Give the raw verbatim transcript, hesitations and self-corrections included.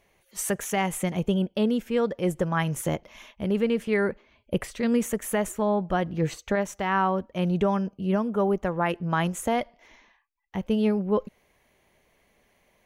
success, and I think in any field, is the mindset. And even if you're extremely successful, but you're stressed out and you don't you don't go with the right mindset, I think you will